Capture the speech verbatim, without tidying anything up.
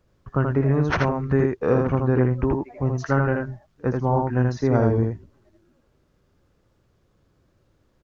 continues from the uh, from there into Queensland and is Mount Lindesay Highway.